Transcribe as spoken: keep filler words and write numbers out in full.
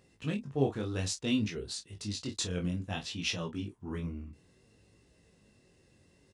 To make the porker less dangerous, it is determined that he shall be ringed.